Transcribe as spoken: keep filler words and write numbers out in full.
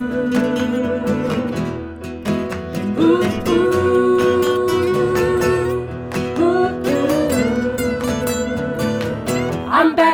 I'm back.